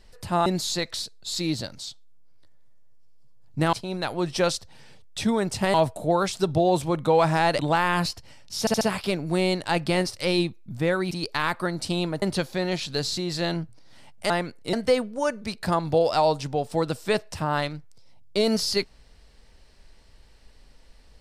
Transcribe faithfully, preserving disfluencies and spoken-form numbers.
time in six seasons. Now, a team that was just two and ten, of course, the Bulls would go ahead last second win against a very Akron team and to finish the season. And they would become bowl eligible for the fifth time in six